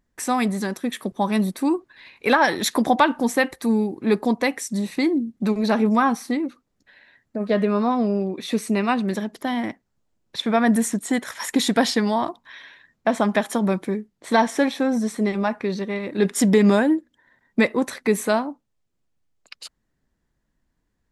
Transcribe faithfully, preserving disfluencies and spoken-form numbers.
accent, ils disent un truc, je comprends rien du tout. Et là, je comprends pas le concept ou le contexte du film, donc j'arrive moins à suivre. Donc il y a des moments où je suis au cinéma, je me dirais, putain, je peux pas mettre de sous-titres parce que je suis pas chez moi. Là, ça me perturbe un peu. C'est la seule chose du cinéma que je dirais, le petit bémol. Mais outre que ça,